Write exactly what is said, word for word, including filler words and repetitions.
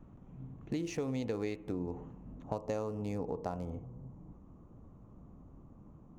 Please show me the way to Hotel New Otani.